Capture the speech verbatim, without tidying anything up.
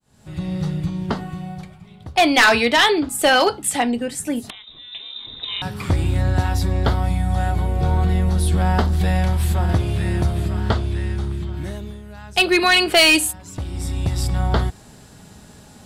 And now you're done, so it's time to go to sleep. I realized when all you ever wanted was right there in front of you. Angry morning face.